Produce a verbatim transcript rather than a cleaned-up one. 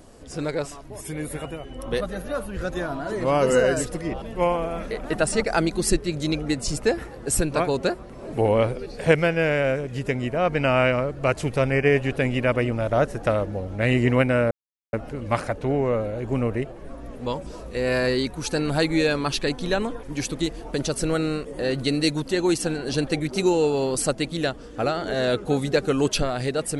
Zenakaz? Zene zerratea. Zerratea zerratea, nare? Ba, be, justuki. Eta ziek amikuzetik dinik betzizte? Zentako ote? Bo, hemen jiten gira, bena batzutan ere juten gira Baionarat, eta bo, nahi ginuen markatu egun hori. Bon, e, ikusten haigu maskaikilan, justuki pentsatzen nuen e, jende gutiago izan, jente gutiago zatekila, hala, e, Covidak lotxa hedatzen